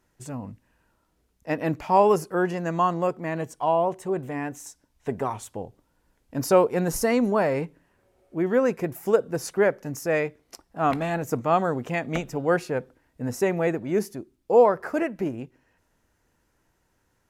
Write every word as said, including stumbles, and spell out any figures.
zone. And, and Paul is urging them on, look, man, it's all to advance the gospel. And so in the same way, we really could flip the script and say, oh man, it's a bummer we can't meet to worship in the same way that we used to. Or could it be